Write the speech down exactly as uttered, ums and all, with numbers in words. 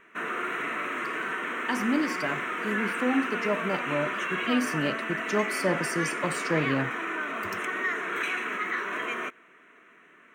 As Minister, he reformed the Job Network, replacing it with Job Services Australia.